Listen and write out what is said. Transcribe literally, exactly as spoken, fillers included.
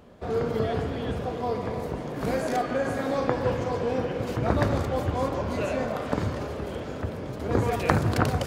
Spokojnie. Presja, presja nogą do przodu. Na nogę podchodź, nic nie ma. Presja, presja.